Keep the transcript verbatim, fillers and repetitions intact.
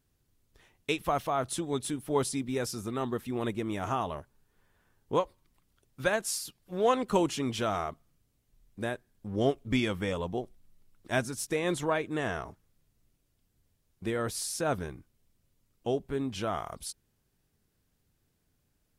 eight five five, two one two, four C B S is the number if you want to give me a holler. Well, that's one coaching job that won't be available. As it stands right now, there are seven open jobs.